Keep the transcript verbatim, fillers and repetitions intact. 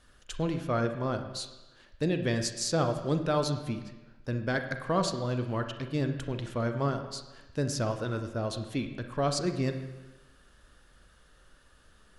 twenty-five miles. Then advanced south one thousand feet, then back across the line of march again twenty-five miles, then south another one thousand feet, across again.